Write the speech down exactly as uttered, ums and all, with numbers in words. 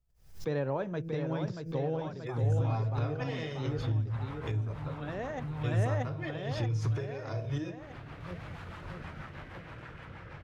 super-herói, mas tem uma história. Exatamente. Não é? Exatamente. Super-herói.